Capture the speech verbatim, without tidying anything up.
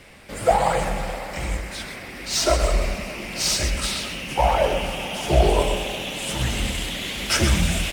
seven, six, five, four, three, two,